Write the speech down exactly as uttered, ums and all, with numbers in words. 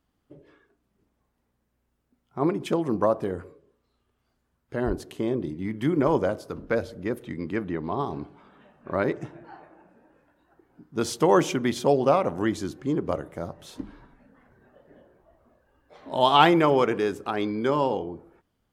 How many children brought their parents candy? You do know that's the best gift you can give to your mom, right? The stores should be sold out of Reese's peanut butter cups. Oh, I know what it is. I know